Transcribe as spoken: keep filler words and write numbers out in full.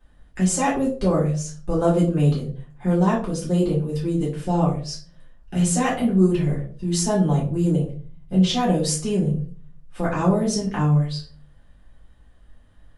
I sat with Doris, beloved maiden, her lap was laden with wreathed flowers. I sat and wooed her, through sunlight wheeling, and shadows stealing, for hours and hours.